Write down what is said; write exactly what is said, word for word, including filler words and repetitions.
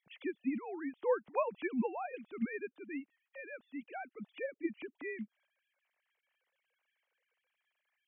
Casino Resort Welchum. The Lions have made it to the N F C Conference Championship game.